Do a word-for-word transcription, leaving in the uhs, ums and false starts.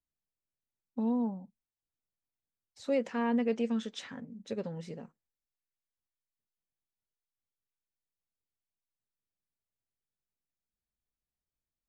哦，所以它那个地方是产这个东西的。